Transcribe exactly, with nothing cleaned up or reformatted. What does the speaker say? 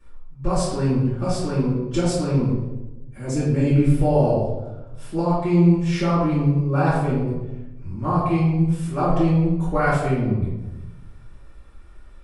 Bustling, hustling, justling, as it may befall, flocking, shouting, laughing, mocking, flouting, quaffing,